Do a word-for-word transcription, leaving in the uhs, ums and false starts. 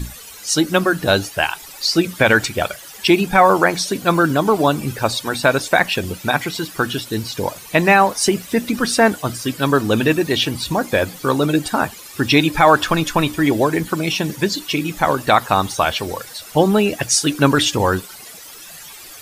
Sleep Number does that. Sleep better together. J D Power ranks Sleep Number number one in customer satisfaction with mattresses purchased in-store. And now, save fifty percent on Sleep Number Limited Edition Smart Bed for a limited time. For J D Power twenty twenty-three award information, visit j d power dot com slash awards. Only at Sleep Number stores.